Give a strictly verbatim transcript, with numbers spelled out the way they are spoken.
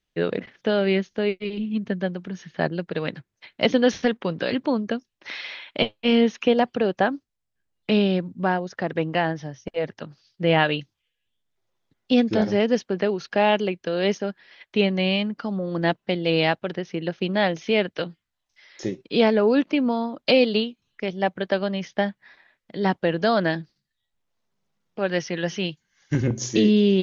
duele. Todavía estoy intentando procesarlo, pero bueno, ese no es el punto. El punto e- es que la prota eh, va a buscar venganza, ¿cierto? De Abby. Y Claro. entonces, después de buscarla y todo eso, tienen como una pelea, por decirlo final, ¿cierto? Sí. Y a lo último, Ellie, que es la protagonista, la perdona, por decirlo así. Sí.